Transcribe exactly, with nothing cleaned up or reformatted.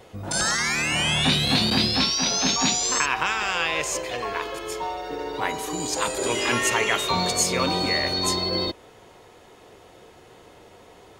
Aha, es klappt. Mein Fußabdruckanzeiger funktioniert.